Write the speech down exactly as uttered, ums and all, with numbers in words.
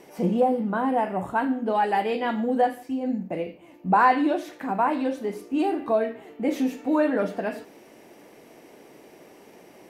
Sería el mar arrojando a la arena muda siempre varios caballos de estiércol de sus pueblos tras